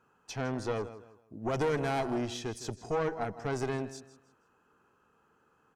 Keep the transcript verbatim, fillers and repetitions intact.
in terms of whether or not we should support our president